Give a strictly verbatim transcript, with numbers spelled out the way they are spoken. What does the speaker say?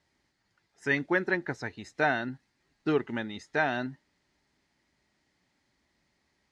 Se encuentra en Kazajistán, Turkmenistán.